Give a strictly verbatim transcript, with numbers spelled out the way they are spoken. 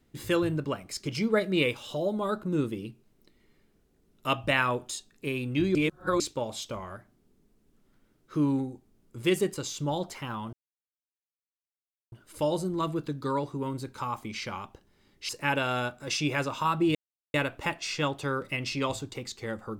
fill in the blanks. Could you write me a Hallmark movie about a New York baseball star who visits a small town, falls in love with the girl who owns a coffee shop. She's at a she has a hobby at a pet shelter, and she also takes care of her